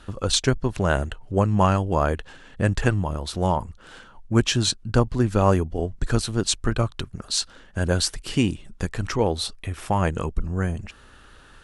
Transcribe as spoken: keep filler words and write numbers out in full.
a strip of land one mile wide and ten miles long, which is doubly valuable because of its productiveness and as the key that controls a fine open range.